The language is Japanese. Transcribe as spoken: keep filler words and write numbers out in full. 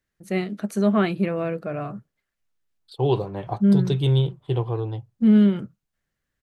全活動範囲広がるから。そうだね。圧倒うん。的に広がるね。うん。